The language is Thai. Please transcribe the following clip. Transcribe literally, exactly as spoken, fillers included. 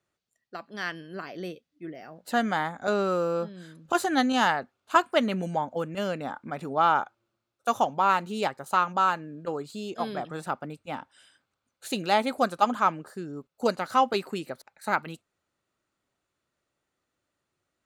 รับงานหลายเรทอยู่แล้วใช่ไหมเออเพราะฉะนั้นเนี่ยถ้าเป็นในมุมมองโอนเนอร์เนี่ยหมายถึงว่าเจ้าของบ้านที่อยากจะสร้างบ้านโดยที่ออกแบบโดยสถาปนิกเนี่ยสิ่งแรกที่ควรจะต้องทำคือควรจะเข้าไปคุยกับสถาปนิก